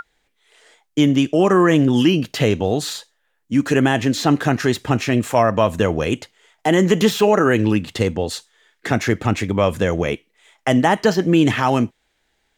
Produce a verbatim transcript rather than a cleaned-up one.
In the ordering league tables, you could imagine some countries punching far above their weight. And in the disordering league tables, country punching above their weight. And that doesn't mean how